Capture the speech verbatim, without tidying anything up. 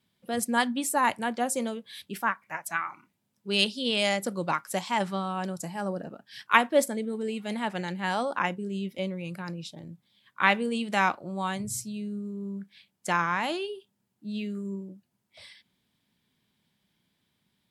But not beside, not just, you know, the fact that um we're here to go back to heaven or to hell or whatever. I personally don't believe in heaven and hell. I believe in reincarnation. I believe that once you die, you